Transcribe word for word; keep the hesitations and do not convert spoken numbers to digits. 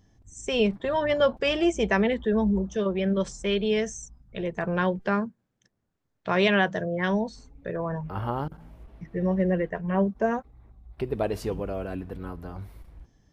Sí, estuvimos viendo pelis y también estuvimos mucho viendo series, El Eternauta. Todavía no la terminamos, pero bueno, Ajá. estuvimos viendo El Eternauta. ¿Qué te pareció por ahora el Eternauta?